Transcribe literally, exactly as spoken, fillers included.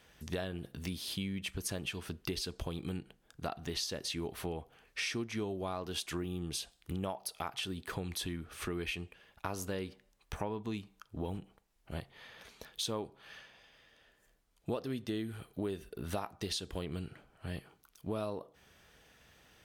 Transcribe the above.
then the huge potential for disappointment that this sets you up for, should your wildest dreams not actually come to fruition, as they probably won't, right? So what do we do with that disappointment, right? Well,